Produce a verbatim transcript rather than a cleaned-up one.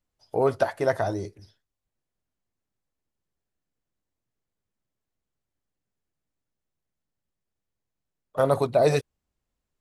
وقلت احكي لك عليه. انا كنت عايز